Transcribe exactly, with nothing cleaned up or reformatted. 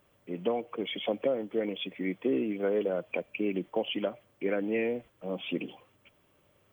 Et donc, se sentant un peu en insécurité, Israël a attaqué le consulat iranien en Syrie.